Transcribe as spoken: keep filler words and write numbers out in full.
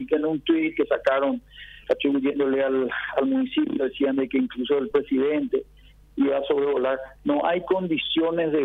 y que en un tuit que sacaron atribuyéndole al, al municipio decían de que incluso el presidente iba a sobrevolar. No hay condiciones de